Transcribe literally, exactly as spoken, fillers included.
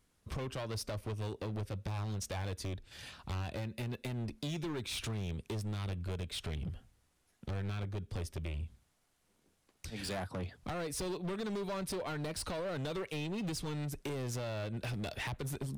approach all this stuff with a with a balanced attitude, uh, and and and either extreme is not a good extreme, or not a good place to be. Exactly. All right, so we're going to move on to our next caller, another Amy. This one is uh, happens